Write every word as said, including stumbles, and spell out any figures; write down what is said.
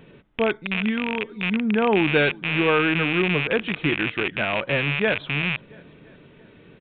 But you you know that you are in a room of educators right now, and yes, we